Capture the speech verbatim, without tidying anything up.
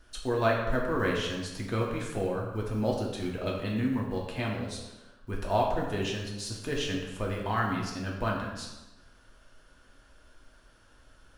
were like preparations to go before with a multitude of innumerable camels, with all provisions sufficient for the armies in abundance.